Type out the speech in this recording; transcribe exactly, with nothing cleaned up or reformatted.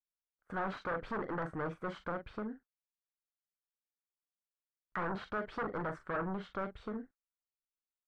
Zwei Stäbchen in das nächste Stäbchen. Ein Stäbchen in das folgende Stäbchen.